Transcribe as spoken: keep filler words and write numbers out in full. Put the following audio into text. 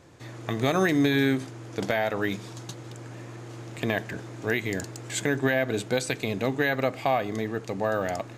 I'm going to remove the battery connector right here. Just going to grab it as best I can. Don't grab it up high, you may rip the wire out.